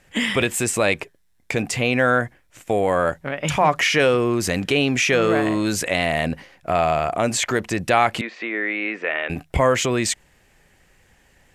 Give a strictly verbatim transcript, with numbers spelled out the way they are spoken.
but it's this like container for right. talk shows and game shows right. and uh, unscripted docuseries and partially